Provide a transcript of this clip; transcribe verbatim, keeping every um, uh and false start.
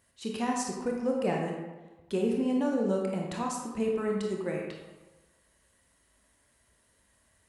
She cast a quick look at it, gave me another look, and tossed the paper into the grate.